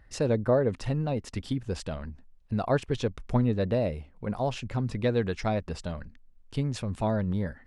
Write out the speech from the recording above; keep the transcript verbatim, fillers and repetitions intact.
set a guard of ten knights to keep the stone, and the archbishop appointed a day when all should come together to try at the stone, kings from far and near.